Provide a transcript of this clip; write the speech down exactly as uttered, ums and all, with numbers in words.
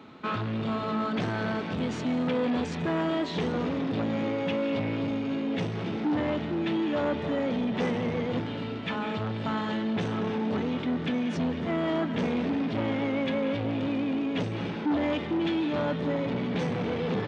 I'm gonna kiss you in a special way, make me your baby. I'll find a way to please you every day, make me your baby.